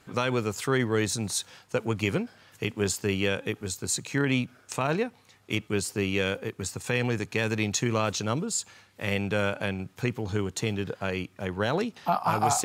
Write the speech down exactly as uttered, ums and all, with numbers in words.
They were the three reasons that were given. It was the uh, it was the security failure. It was the uh, it was the family that gathered in too large numbers, and uh, and people who attended a a rally uh, uh, were